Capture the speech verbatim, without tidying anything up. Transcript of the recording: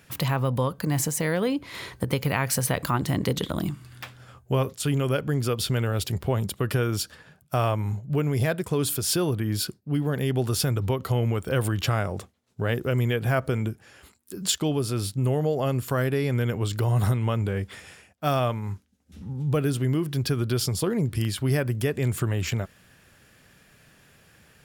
to have a book necessarily, that they could access that content digitally. Well, so, you know, that brings up some interesting points because um, when we had to close facilities, we weren't able to send a book home with every child, right? I mean, it happened. School was as normal on Friday and then it was gone on Monday. Um, but as we moved into the distance learning piece, we had to get information out.